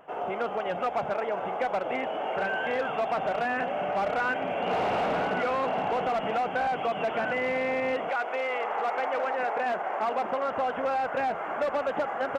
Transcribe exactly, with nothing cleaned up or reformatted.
Si no es guanyes no passa res, hi ha un cinquè partit, tranquils, no passa res, Ferran, atenció, bota la pilota, cop de canell, cap dins, la penya guanya de tres, el Barcelona se la juga de tres, no pot deixar llançar